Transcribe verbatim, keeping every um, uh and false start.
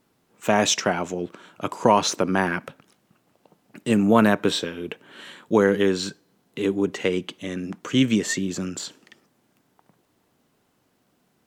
fast travel across the map in one episode, whereas it would take in previous seasons